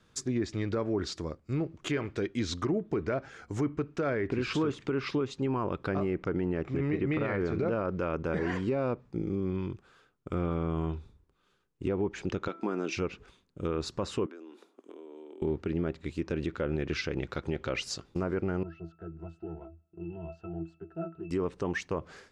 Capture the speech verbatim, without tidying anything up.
Если есть недовольство, ну, кем-то из группы, да, вы пытаетесь... Пришлось, пришлось немало коней а, поменять на переправе. Меняете, да? Да, да, да. Я, э, я, в общем-то, как менеджер способен принимать какие-то радикальные решения, как мне кажется. Наверное, нужно сказать два слова ну, о самом спектакле. Дело в том, что